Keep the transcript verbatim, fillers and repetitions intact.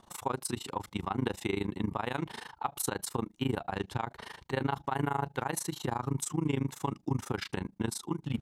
freut sich auf die Wanderferien in Bayern, abseits vom Ehealltag, der nach beinahe dreißig Jahren zunehmend von Unverständnis und Liebe